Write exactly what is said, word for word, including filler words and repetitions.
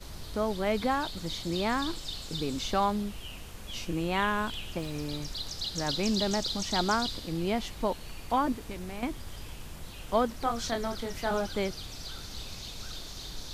אותו רגע ושנייה לנשום, שנייה אה, להבין באמת, כמו שאמרת, אם יש פה עוד אמת, עוד פרשנות שאפשר לתת.